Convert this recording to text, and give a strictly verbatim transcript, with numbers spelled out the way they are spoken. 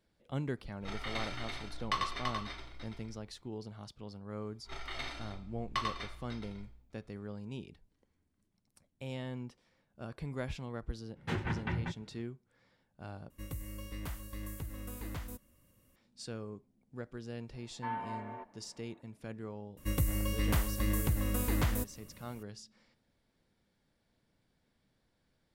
undercounted. If a lot of households don't respond, then things like schools and hospitals and roads um, won't get the funding that they really need. And uh, congressional represent- representation too. Uh, so representation in the state and federal, uh, the General Assembly and the United States Congress